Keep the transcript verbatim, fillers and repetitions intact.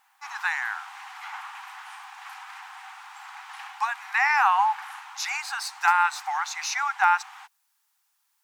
there. But now, Jesus dies for us, Yeshua dies